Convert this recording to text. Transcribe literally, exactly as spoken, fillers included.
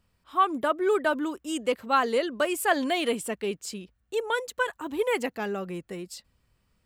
हम W W E देखबा लेल बैसल नहि रहि सकैत छी। ई मञ्च पर अभिनय जकाँ लगैत अछि।